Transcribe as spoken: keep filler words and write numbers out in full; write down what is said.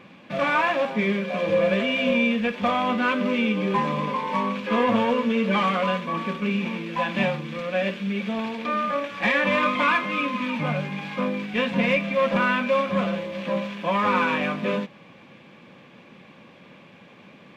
I feel so at ease, it's cause I'm green, you know. So hold me, darling, won't you please, and never let me go. And if I seem too much, just take your time, don't rush, for I am just